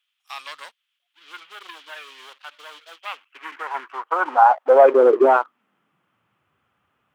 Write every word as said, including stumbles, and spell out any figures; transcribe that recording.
አሎዶ ዝርዝር ላይ ወታደራዊ ተግባር ትግል ተሆንቶ ለባይ ደረጃ